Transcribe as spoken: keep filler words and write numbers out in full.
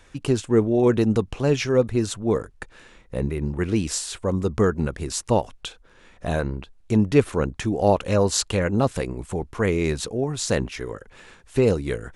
seek his reward in the pleasure of his work and in release from the burden of his thought, and, indifferent to aught else, care nothing for praise or censure, failure